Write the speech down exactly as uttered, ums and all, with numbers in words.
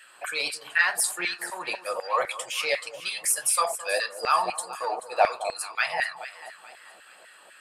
created hands-free coding dot org to share techniques and software that allow me to code without using my hand.